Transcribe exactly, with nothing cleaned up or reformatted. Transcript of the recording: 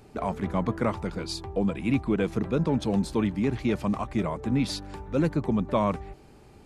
Afrika bekragtig is. Onder hierdie kode verbind ons ons tot die weergee van akkurate nuus, billike kommentaar